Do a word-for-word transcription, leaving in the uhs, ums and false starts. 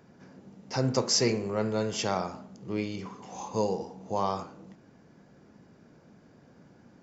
Tan Tock Seng Run Run Shaw Lui Hah Wah